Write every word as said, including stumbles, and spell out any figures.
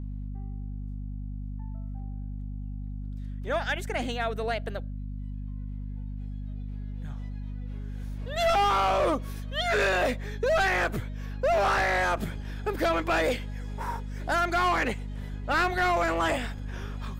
You know what? I'm just gonna hang out with the lamp in the... No. No! Lamp! Lamp! I'm coming, buddy! I'm going! I'm going, lamp! Oh,